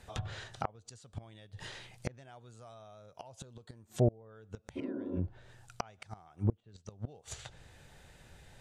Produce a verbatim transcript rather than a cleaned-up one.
I was disappointed. And then I was uh, also looking for the Perrin icon, which is the wolf.